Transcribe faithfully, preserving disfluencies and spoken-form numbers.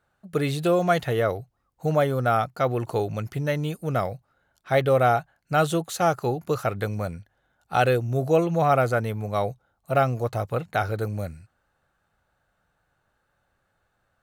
ब्रैजिद' माइथायाव हुमायूँआ काबुलखौ मोनफिननायनि उनाव हायदरा नाज़ुक शाहखौ बोखारदोंमोन आरो मुगल महाराजानि मुङाव रां गथाफोर दाहोदोंमोन।